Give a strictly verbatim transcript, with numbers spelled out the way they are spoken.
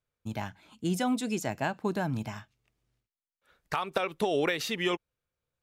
이정주 기자가 보도합니다. 다음 달부터 올해 십이월